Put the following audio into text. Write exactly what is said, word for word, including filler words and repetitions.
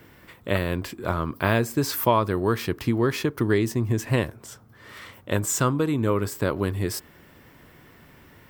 And um, as this father worshipped, he worshipped raising his hands. And somebody noticed that when his